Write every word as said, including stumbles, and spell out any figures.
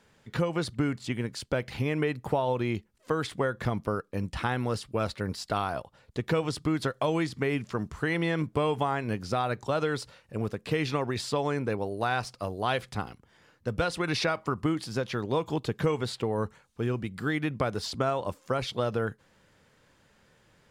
Tecovas boots, you can expect handmade quality, first wear comfort, and timeless Western style. Tecovas boots are always made from premium, bovine, and exotic leathers, and with occasional resoling, they will last a lifetime. The best way to shop for boots is at your local Tecovas store, where you'll be greeted by the smell of fresh leather.